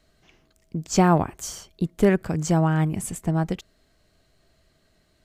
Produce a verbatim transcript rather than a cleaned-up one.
działać i tylko działanie systematyczne